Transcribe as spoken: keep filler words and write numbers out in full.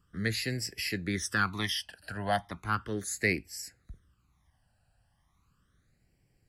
Missions should be established throughout the Papal States.